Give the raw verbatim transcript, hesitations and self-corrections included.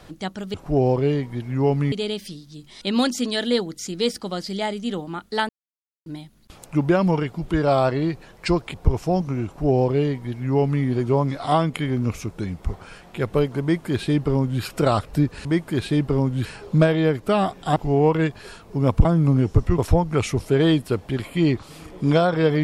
a provvedere cuore gli uomini dei figli e Monsignor Leuzzi, vescovo ausiliare di Roma, l'ha Dobbiamo recuperare ciò che profonde nel cuore degli uomini e delle donne anche nel nostro tempo, che apparentemente sembrano distratti, sembrano distratti ma in realtà a cuore una non è proprio profonda sofferenza, perché l'area